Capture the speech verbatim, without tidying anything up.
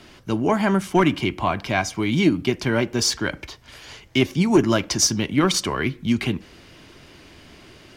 the Warhammer forty K podcast where you get to write the script. If you would like to submit your story, you can